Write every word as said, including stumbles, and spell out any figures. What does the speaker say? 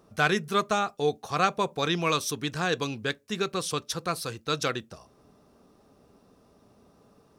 ଦାରିଦ୍ରତା ଓ ଖରାପ ପରିମଳ ସୁବିଧା ଏବଂ ବ୍ୟକ୍ତିଗତ ସ୍ୱଚ୍ଛତା ସହିତ ଜଡ଼ିତ।